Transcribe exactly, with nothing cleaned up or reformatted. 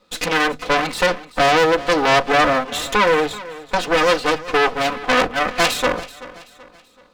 Scan points at all of the Loblaw-owned stores, as well as at program partner Esso.